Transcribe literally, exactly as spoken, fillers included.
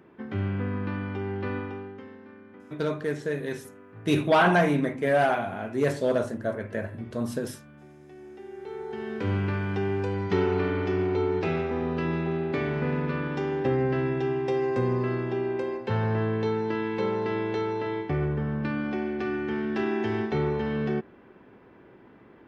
Creo que es, es Tijuana y me queda diez horas en carretera, entonces...